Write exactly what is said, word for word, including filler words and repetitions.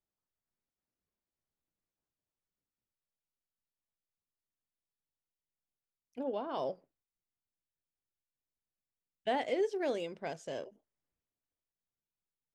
Oh, wow. That is really impressive.